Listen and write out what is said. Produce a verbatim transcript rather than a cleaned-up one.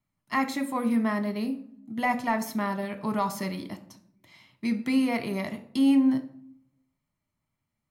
Action for Humanity, Black Lives Matter och raseriet. Vi ber er in